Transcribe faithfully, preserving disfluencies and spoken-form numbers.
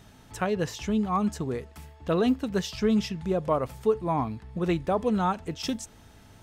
Tie the string onto it. The length of the string should be about a foot long. With a double knot, it should